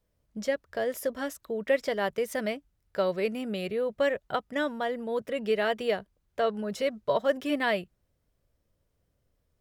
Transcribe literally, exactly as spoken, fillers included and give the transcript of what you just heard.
जब कल सुबह स्कूटर चलाते समय कौवे ने मेरे ऊपर अपना मल मूत्र गिरा दिया तब मुझे बहुत घिन आई।